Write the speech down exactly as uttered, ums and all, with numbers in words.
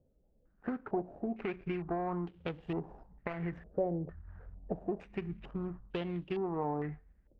Hook was secretly warned of this by his friend, Assistant Chief Ben Gilroy.